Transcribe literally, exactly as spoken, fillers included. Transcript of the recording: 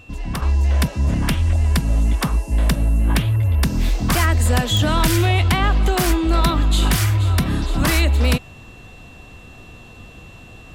Как зажжем мы эту ночь в ритме.